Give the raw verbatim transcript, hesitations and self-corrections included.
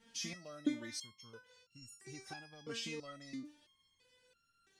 machine learning researcher. He's he's kind of a machine learning